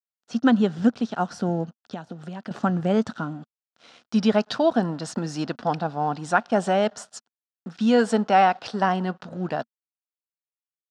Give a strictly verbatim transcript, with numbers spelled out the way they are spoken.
sieht man hier wirklich auch so, ja, so Werke von Weltrang. Die Direktorin des Musée de Pont-Aven, die sagt ja selbst, wir sind der kleine Bruder.